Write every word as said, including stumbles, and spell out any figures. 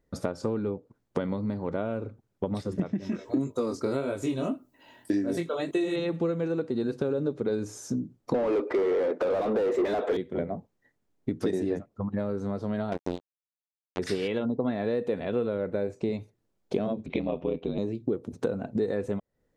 no estás solo, podemos mejorar, vamos a estar siempre juntos, cosas así, ¿no? Sí, sí. Básicamente, puro mierda lo que yo le estoy hablando, pero es como lo que trataron de decir en la película, ¿no? Y pues sí, sí, es, más o menos, es más o menos así. Pues sí, la única manera de detenerlo, la verdad es que, ¿qué más puede tener ese hijo de puta de ese